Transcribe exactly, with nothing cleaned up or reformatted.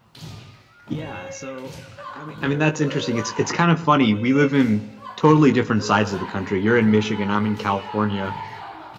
Yeah, so I mean, I mean that's interesting. It's it's kind of funny. We live in totally different sides of the country. You're in Michigan, I'm in California.